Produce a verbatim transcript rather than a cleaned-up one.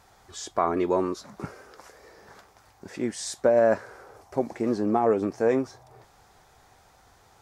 spiny ones. A few spare pumpkins and marrows and things.